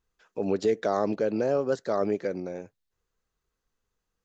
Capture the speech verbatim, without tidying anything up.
और मुझे काम करना है और बस काम ही करना है।